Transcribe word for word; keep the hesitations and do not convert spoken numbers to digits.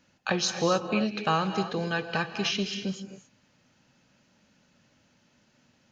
Als Vorbild waren die Donald-Duck-Geschichten